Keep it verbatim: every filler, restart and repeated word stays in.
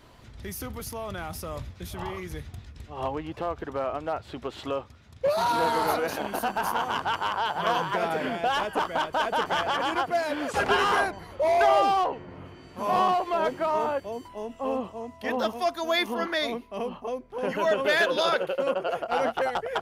He's super slow now, so this should be easy. Oh, what are you talking about? I'm not super slow. Oh, super slow. Oh, God. That's a bad. That's a bad. I did a bad. I did a bad. Oh! No! Oh, my oh, God! Oh, oh, oh, oh, Get the fuck away from me! You are bad luck! I don't care.